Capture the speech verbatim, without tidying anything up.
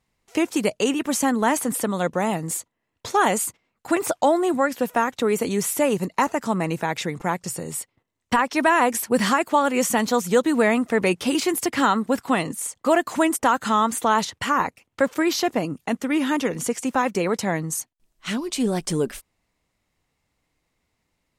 fifty to eighty percent less than similar brands. Plus, Quince only works with factories that use safe and ethical manufacturing practices. Pack your bags with high-quality essentials you'll be wearing for vacations to come with Quince. Go to quince.com slash pack for free shipping and three sixty-five day returns. How would you like to look